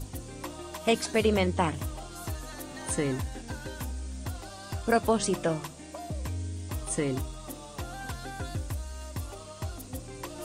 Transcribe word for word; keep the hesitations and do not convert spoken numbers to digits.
Experimentar. Ziel. Propósito. Ziel.